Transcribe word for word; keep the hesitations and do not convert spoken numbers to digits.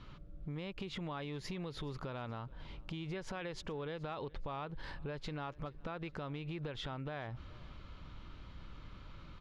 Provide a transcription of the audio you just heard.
में किश मायूसी महसूस करा ना की जे साढ़े स्टोरे दा उत्पाद रचनात्मकता दी कमी गी दर्शांदा ऐ।